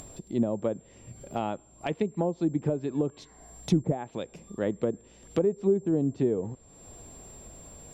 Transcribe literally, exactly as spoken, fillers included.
you know, but uh, I think mostly because it looked too Catholic, right? But but it's Lutheran too.